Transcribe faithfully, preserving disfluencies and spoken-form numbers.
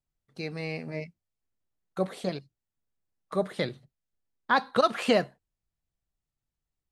Que me, me... Cuphead. Cuphead. Ah, Cuphead.